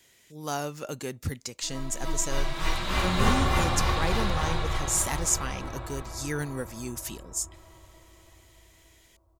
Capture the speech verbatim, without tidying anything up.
love a good predictions episode. For me, it's right in line with how satisfying a good year in review feels.